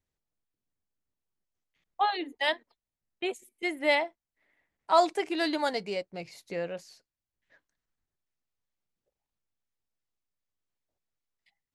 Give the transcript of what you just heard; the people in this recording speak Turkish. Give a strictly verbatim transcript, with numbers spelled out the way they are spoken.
O yüzden biz size altı kilo limon hediye etmek istiyoruz.